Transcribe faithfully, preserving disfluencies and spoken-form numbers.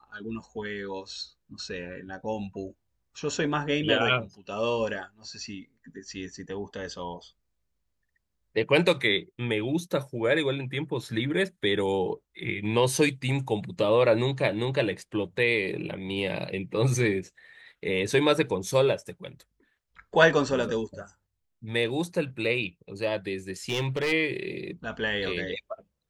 algunos juegos, no sé, en la compu. Yo soy más gamer de Ya. computadora, no sé si, si, si te gusta eso a vos. Te cuento que me gusta jugar igual en tiempos libres, pero eh, no soy team computadora, nunca, nunca la exploté la mía, entonces eh, soy más de consolas, te cuento. ¿Cuál consola te gusta? Me gusta el Play, o sea, desde siempre eh, La Play, eh, ok.